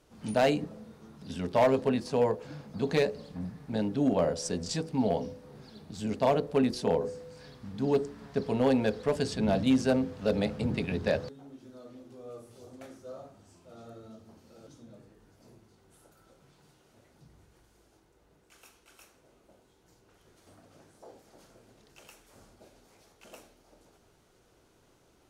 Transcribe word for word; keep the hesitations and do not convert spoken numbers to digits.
Ndaj zyrtarëve policor, duke menduar se gjithmonë zyrtarët policor duhet të punojnë me profesionalizëm dhe me integritet.